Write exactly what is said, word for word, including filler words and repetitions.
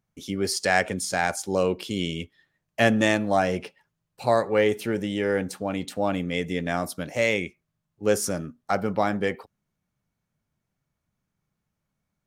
he was stacking sats low key. And then like partway through the year in twenty twenty made the announcement, hey, listen, I've been buying Bitcoin.